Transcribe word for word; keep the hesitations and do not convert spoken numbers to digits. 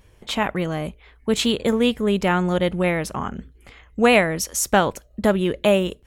chat relay, which he illegally downloaded Wares on. Wares, spelt W A